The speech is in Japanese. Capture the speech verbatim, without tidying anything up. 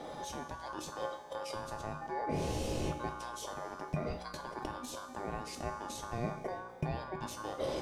その時ですね、その時も一旦その男を離れてさんぼんしたんですね。